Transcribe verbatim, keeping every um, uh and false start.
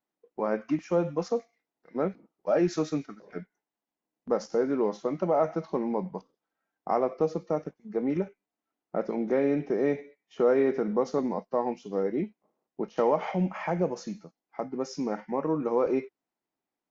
وهتجيب شوية بصل. تمام، وأي صوص أنت بتحبه. بس هي دي الوصفة. أنت بقى هتدخل المطبخ على الطاسة بتاعتك الجميلة، هتقوم جاي أنت إيه شوية البصل مقطعهم صغيرين، وتشوحهم حاجة بسيطة لحد بس ما يحمروا، اللي هو إيه